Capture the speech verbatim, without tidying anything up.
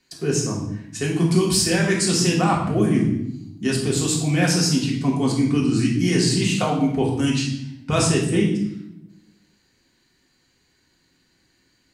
expressão. Sendo que o que observa é que se você dá apoio e as pessoas começam a sentir que estão conseguindo produzir e existe algo importante para ser feito,